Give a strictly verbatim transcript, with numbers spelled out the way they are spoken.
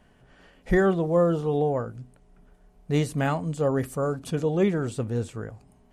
Hear the words of the Lord. These mountains are referred to the leaders of Israel.